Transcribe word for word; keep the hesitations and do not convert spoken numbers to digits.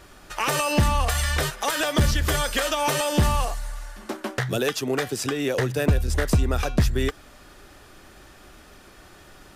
على الله انا ماشي فيها كده على الله. ما لقيتش منافس ليا قلت انافس نفسي ما حدش بي